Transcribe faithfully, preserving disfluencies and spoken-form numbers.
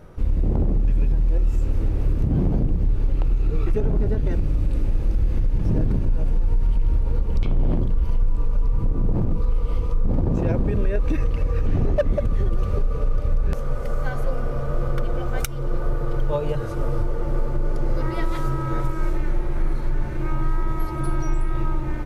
Deg-degan guys. Kejar pakai jaket. Siapin lihat. Langsung diblok aja. Oh iya.